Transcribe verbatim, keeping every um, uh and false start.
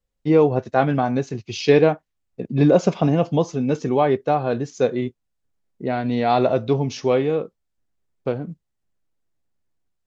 وهتتعامل مع الناس اللي في الشارع. للاسف احنا هنا في مصر الناس الوعي بتاعها لسه ايه، يعني على قدهم شويه. فاهم.